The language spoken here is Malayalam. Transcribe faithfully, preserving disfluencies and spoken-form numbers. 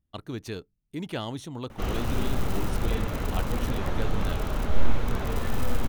മാർക്ക് വെച്ച് എനിക്ക് ആവശ്യമുള്ള കോളേജുകളിലും കോഴ്സുകളിലും അഡ്മിഷൻ ലഭിക്കാത്തതിനാൽ